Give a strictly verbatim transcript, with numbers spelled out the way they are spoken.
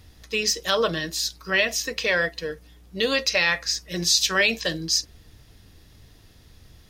these elements grants the character new attacks and strengthens